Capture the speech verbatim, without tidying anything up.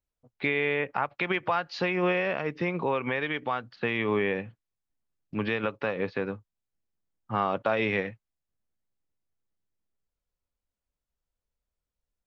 कि आपके भी पांच सही हुए आई थिंक, और मेरे भी पांच सही हुए हैं। मुझे लगता है ऐसे तो। हाँ, टाई है।